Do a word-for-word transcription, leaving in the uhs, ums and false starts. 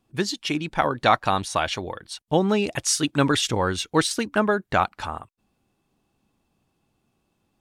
Visit j d power dot com slash awards. Only at Sleep Number stores or sleep number dot com.